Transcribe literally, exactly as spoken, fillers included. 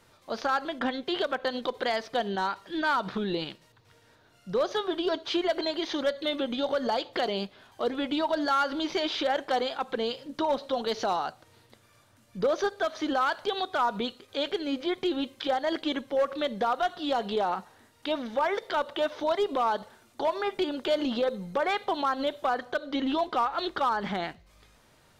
और साथ में घंटी के बटन को प्रेस करना ना भूलें। दोस्तों वीडियो अच्छी लगने की सूरत में वीडियो को लाइक करें और वीडियो को लाजमी से शेयर करें अपने दोस्तों के साथ। दोस्तों तफसीलात के मुताबिक एक निजी टीवी चैनल की रिपोर्ट में दावा किया गया कि वर्ल्ड कप के फौरी बाद कौमी टीम के लिए बड़े पैमाने पर तब्दीलियों का इम्कान है।